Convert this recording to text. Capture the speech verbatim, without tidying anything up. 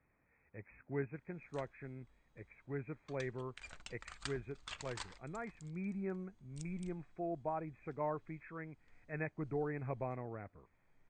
Exquisite construction, exquisite flavor, exquisite pleasure. A nice medium, medium full-bodied cigar featuring an Ecuadorian Habano wrapper.